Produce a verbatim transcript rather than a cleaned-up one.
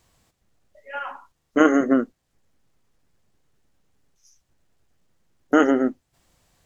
हम्म हम्म हम्म हम्म हम्म हम्म।